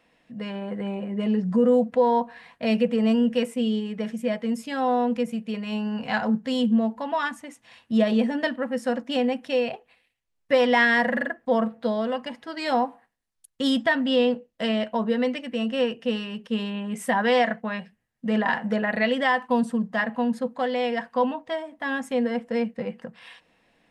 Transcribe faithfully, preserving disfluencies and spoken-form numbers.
de, de- del grupo eh, que tienen que si déficit de atención, que si tienen eh, autismo, ¿cómo haces? Y ahí es donde el profesor tiene que pelar por todo lo que estudió y también, eh, obviamente, que tiene que, que- que saber, pues, de la, de la realidad, consultar con sus colegas, cómo ustedes están haciendo esto, esto, esto.